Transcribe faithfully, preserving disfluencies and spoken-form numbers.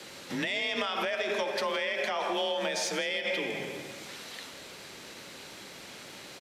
Nema velikog čoveka u ovome svetu